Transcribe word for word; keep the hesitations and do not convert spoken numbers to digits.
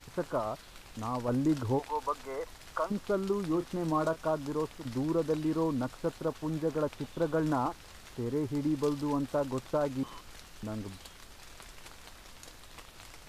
ಶಾಸಕ ನಾವಲ್ಲಿಗೆ ಹೋಗೋ ಬಗ್ಗೆ ಕನಸಲ್ಲೂ ಯೋಚನೆ ಮಾಡೋಕ್ಕಾಗಿರೋಷ್ಟು ದೂರದಲ್ಲಿರೋ ನಕ್ಷತ್ರ ಪುಂಜಗಳ ಚಿತ್ರಗಳನ್ನ ಸೆರೆ ಹಿಡಿಬಹುದು ಅಂತ ಗೊತ್ತಾಗಿ ನಂಗೆ